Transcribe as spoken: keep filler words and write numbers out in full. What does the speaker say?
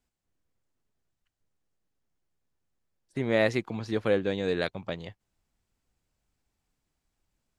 Sí, me va a decir como si yo fuera el dueño de la compañía.